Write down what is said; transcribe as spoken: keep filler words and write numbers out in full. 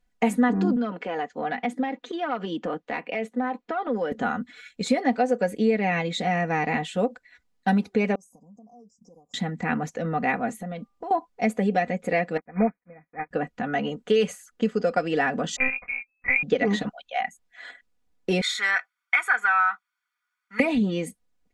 Ezt már tudnom kellett volna, ezt már kijavították, ezt már tanultam. És jönnek azok az irreális elvárások, amit például szerintem egy gyerek sem támaszt önmagával szemben, hogy ó, ezt a hibát egyszer elkövettem, most mi ezt elkövettem megint, kész, kifutok a világba, egy gyerek sem mondja ezt. És ez az a nehéz